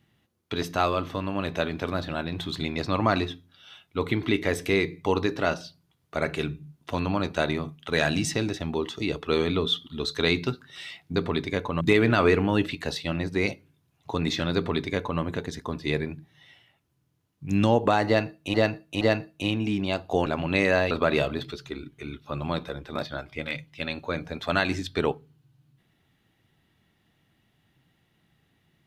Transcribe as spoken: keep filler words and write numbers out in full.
prestado al Fondo Monetario Internacional en sus líneas normales, lo que implica es que por detrás, para que el Fondo Monetario realice el desembolso y apruebe los, los créditos de política económica, deben haber modificaciones de condiciones de política económica que se consideren no vayan, vayan, vayan en línea con la moneda y las variables pues, que el, el Fondo Monetario Internacional tiene, tiene en cuenta en su análisis, pero